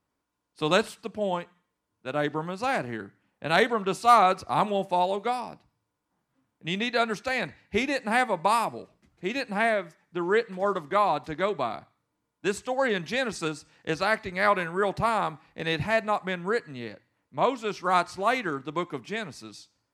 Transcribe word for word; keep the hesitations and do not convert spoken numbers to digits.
So that's the point that Abram is at here. And Abram decides, I'm going to follow God. And you need to understand, he didn't have a Bible. He didn't have the written word of God to go by. This story in Genesis is acting out in real time, and it had not been written yet. Moses writes later the book of Genesis,